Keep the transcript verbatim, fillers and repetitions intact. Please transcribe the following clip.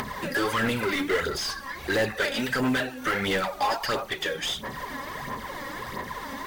The governing Liberals, led by incumbent Premier Arthur Peters.